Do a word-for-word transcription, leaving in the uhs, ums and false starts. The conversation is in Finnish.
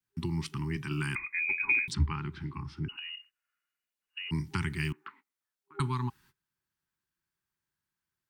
tunnustanut itselleen sen päätöksen kanssa. Niin on tärkeä juttu. Varmaan